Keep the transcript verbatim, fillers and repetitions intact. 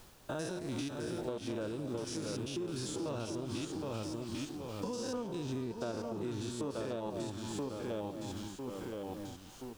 As amigas compartilharem nossos sentidos e sua razão de sua razão de sua razão. Você não rejeitar a corrigir sua